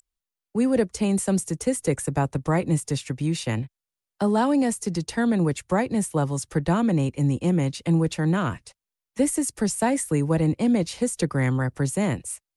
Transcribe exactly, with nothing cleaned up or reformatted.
We would obtain some statistics about the brightness distribution, allowing us to determine which brightness levels predominate in the image and which are not. This is precisely what an image histogram represents.